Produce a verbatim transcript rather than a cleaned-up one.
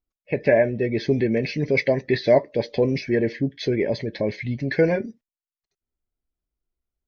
Hätte einem der gesunde Menschenverstand gesagt, dass tonnenschwere Flugzeuge aus Metall fliegen können?